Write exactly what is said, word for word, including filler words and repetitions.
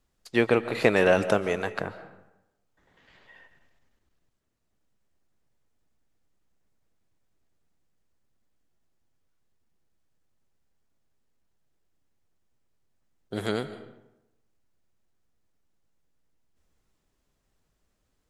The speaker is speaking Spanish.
Yo creo que general también acá. Ujú.